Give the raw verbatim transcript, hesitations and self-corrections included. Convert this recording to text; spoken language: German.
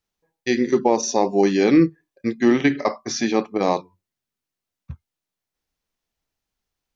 gegenüber Savoyen endgültig abgesichert werden.